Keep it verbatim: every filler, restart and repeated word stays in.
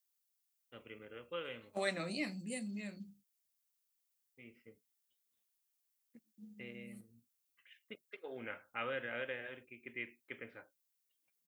No, primero, después vemos. Bueno, bien, bien, bien. Sí, sí. Eh, tengo una. A ver, a ver, a ver, ¿qué, qué, te, qué pensás?